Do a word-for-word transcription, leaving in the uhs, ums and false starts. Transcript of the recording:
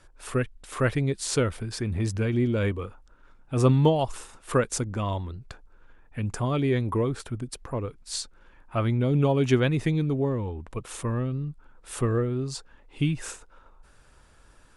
fret, fretting its surface in his daily labour, as a moth frets a garment, entirely engrossed with its products, having no knowledge of anything in the world but fern, furze, heath,